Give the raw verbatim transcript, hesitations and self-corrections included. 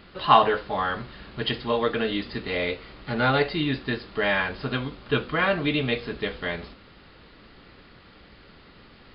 powder form, which is what we're going to use today. And I like to use this brand. So the, the brand really makes a difference.